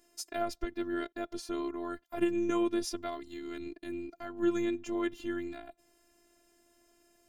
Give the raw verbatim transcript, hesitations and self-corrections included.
this aspect of your episode, or I didn't know this about you, and, and I really enjoyed hearing that.